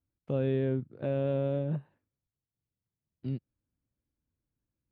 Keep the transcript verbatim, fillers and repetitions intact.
طيب آه... م-